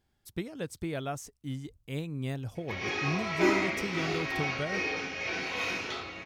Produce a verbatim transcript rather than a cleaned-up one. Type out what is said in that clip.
Spelet spelas i Ängelholm nionde till tionde oktober.